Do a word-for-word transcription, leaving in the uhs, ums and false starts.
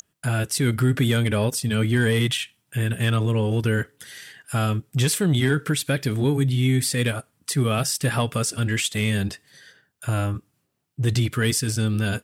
uh, to a group of young adults, you know, your age and, and a little older. Um, just from your perspective, what would you say to to us to help us understand um, the deep racism that